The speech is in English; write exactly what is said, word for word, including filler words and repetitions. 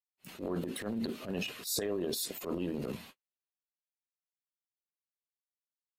and were determined to punish Salius for leaving them.